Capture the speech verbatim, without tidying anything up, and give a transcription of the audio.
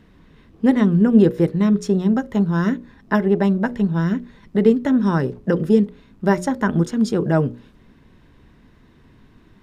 Ngân hàng Nông nghiệp Việt Nam chi nhánh Bắc Thanh Hóa, Agribank Bắc Thanh Hóa đã đến thăm hỏi, động viên và trao tặng một trăm triệu đồng